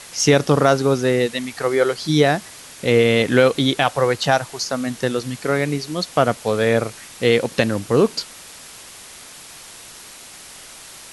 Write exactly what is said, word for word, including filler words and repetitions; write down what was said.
ciertos rasgos de, de microbiología eh, luego, y aprovechar justamente los microorganismos para poder eh, obtener un producto.